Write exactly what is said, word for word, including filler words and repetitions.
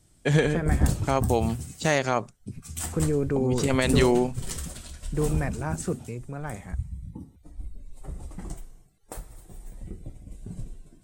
ใช่ไหมครับครับผมใช่ครับคุณยูดูเชียร์แมนยูดูแมตช์ล่าสุดนี้เมื่อไหร่ฮะ